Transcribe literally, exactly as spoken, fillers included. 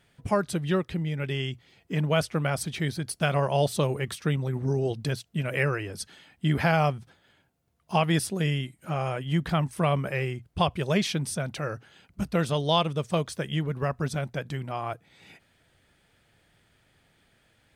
parts of your community in Western Massachusetts that are also extremely rural, dis, you know, areas. You have, obviously, uh, you come from a population center, but there's a lot of the folks that you would represent that do not.